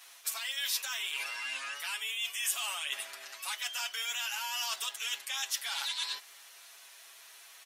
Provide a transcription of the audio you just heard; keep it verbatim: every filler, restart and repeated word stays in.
Fejustaim, Kamin Design, fekete bőrrel állatot, öt kácska.